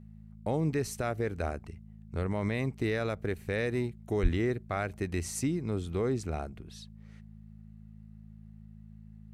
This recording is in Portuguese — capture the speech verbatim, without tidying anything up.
Onde está a verdade? Normalmente ela prefere colher parte de si nos dois lados.